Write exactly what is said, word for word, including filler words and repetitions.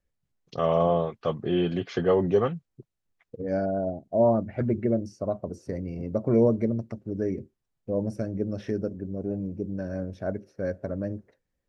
اه، طب ايه ليك في جو الجبن؟ يا اه بحب الجبن الصراحة، بس يعني باكل اللي هو الجبن التقليدية، اللي هو مثلا جبنة شيدر، جبنة رومي، جبنة مش عارف فلامنك.